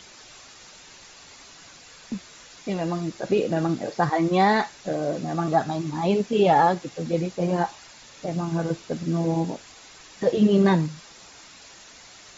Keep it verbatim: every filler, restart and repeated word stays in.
Ya memang, tapi memang usahanya eh, memang nggak main-main sih ya gitu. Jadi kayak emang harus penuh keinginan